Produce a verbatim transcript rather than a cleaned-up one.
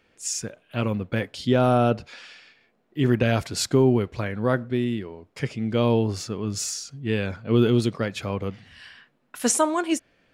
out on the backyard. Every day after school, we're playing rugby or kicking goals. It was, yeah, it was, it was a great childhood. For someone who's